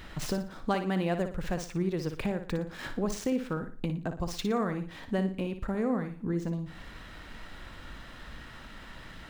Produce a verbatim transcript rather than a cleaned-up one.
Austen, like many other professed readers of character, was safer in a posteriori than a priori reasoning.